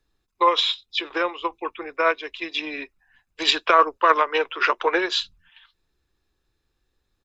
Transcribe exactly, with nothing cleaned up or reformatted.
Nós tivemos a oportunidade aqui de visitar o parlamento japonês.